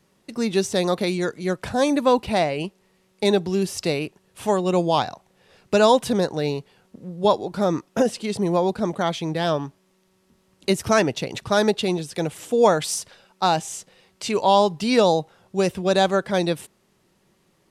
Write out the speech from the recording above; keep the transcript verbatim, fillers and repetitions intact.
Basically just saying, okay, you're you're kind of okay in a blue state for a little while. But ultimately, what will come, excuse me, what will come crashing down is climate change. Climate change is going to force us to all deal with whatever kind of